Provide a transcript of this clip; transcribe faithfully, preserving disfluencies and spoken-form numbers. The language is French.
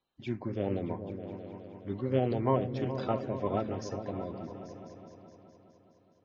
Du gouvernement. Le gouvernement est ultra favorable à cet amendement.